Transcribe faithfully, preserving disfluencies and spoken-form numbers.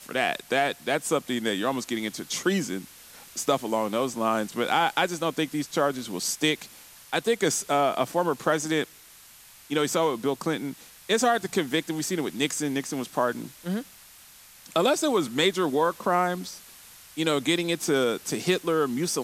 for that. That that's something that you're almost getting into treason, stuff along those lines. But I, I just don't think these charges will stick. I think a, uh, a former president, you know, we saw it with Bill Clinton. It's hard to convict him. We've seen it with Nixon. Nixon was pardoned. Mm-hmm. Unless it was major war crimes, you know, getting into to Hitler, Mussolini.